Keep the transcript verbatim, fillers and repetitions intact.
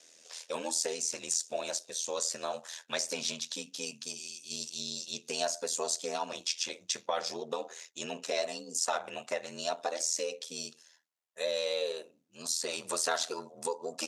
Eu não sei se ele expõe as pessoas, se não, mas tem gente que, que, que e, e, e tem as pessoas que realmente te, tipo, ajudam e não querem, sabe, não querem nem aparecer, que, é, não sei, você acha que, o que